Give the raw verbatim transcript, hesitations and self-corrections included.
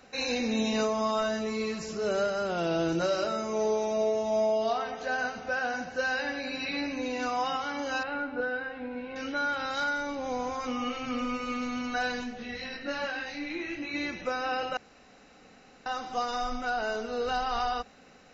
ولسانا وشفتين وهديناه النجدين فلا قمل